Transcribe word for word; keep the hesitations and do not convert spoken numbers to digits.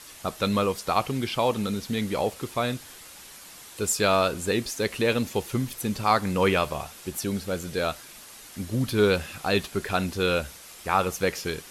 Hab dann mal aufs Datum geschaut und dann ist mir irgendwie aufgefallen, dass ja selbsterklärend vor fünfzehn Tagen Neujahr war, beziehungsweise der gute, altbekannte Jahreswechsel.